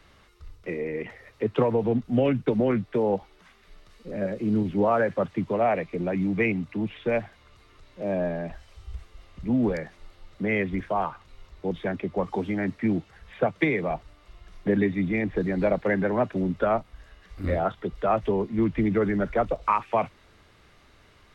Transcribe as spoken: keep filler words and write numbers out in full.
e, e trovo molto molto eh, inusuale e particolare che la Juventus eh, due mesi fa, forse anche qualcosina in più, sapeva delle esigenze di andare a prendere una punta mm. e ha aspettato gli ultimi giorni di mercato a far